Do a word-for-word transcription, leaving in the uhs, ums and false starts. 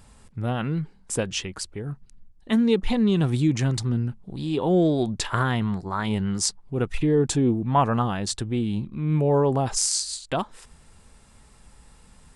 "Then," said Shakespeare, "in the opinion of you gentlemen, we old-time lions would appear to modern eyes to be more or less stuff?"